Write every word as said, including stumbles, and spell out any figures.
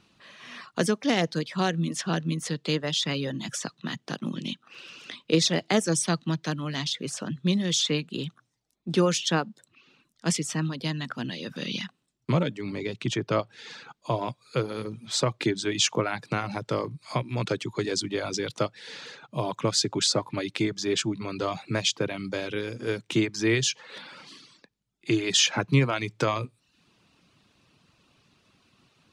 azok lehet, hogy harminc-harmincöt évesen jönnek szakmát tanulni. És ez a szakmatanulás viszont minőségi, gyorsabb, azt hiszem, hogy ennek van a jövője. Maradjunk még egy kicsit a, a, a szakképzőiskoláknál, hát a, a, mondhatjuk, hogy ez ugye azért a, a klasszikus szakmai képzés, úgymond a mesterember képzés, és hát nyilván itt a